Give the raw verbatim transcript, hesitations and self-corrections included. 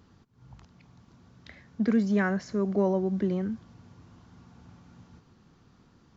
друзья на свою голову блин